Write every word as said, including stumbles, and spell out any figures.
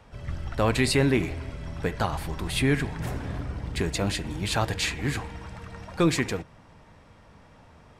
导致仙力被大幅度削弱，这将是泥沙的耻辱，更是整。